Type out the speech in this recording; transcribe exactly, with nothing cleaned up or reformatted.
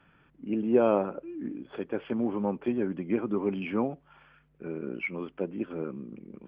Il y a, ça a été assez mouvementé, il y a eu des guerres de religion, euh, je n'ose pas dire euh,